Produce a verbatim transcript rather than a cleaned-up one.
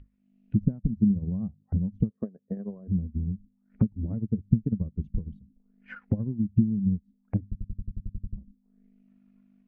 This happens to me a lot. I don't start trying to analyze my dreams. Like, why was I thinking about this person? Why were we doing this?